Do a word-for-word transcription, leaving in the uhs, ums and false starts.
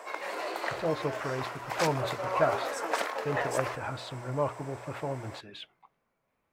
It also praised the performance of the cast, thinking it later has some remarkable performances.